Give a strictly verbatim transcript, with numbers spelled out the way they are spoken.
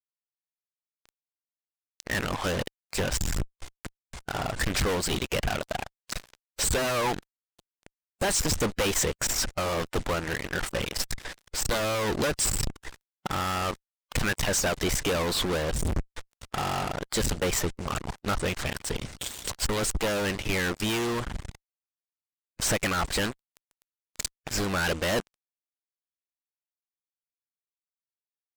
and I'll hit just uh, Control Z to get out of that. So that's just the basics of the Blender interface. So let's uh, kind of test out these skills with uh, just a basic model, nothing fancy. So let's go in here, View, second option, zoom out a bit.